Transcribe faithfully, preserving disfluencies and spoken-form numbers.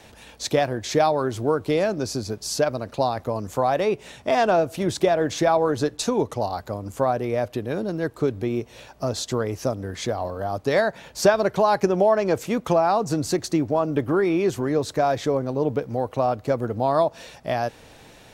Scattered showers work in. This is at seven o'clock on Friday, and a few scattered showers at two o'clock on Friday afternoon, and there could be a stray thunder shower out there. seven o'clock in the morning, a few clouds and sixty-one degrees. Real sky showing a little bit more cloud cover tomorrow at